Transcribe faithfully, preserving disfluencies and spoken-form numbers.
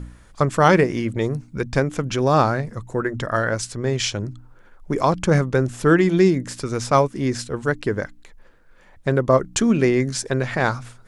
On Friday evening, the tenth of July, according to our estimation, we ought to have been thirty leagues to the southeast of Reykjavik, and about two leagues and a half